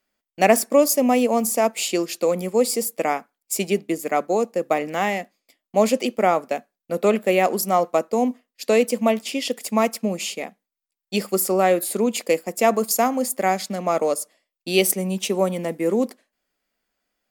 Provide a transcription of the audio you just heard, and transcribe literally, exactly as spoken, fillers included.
На расспросы мои он сообщил, что у него сестра, сидит без работы, больная. Может и правда, но только я узнал потом, что этих мальчишек тьма тьмущая. Их высылают с ручкой хотя бы в самый страшный мороз, и если ничего не наберут,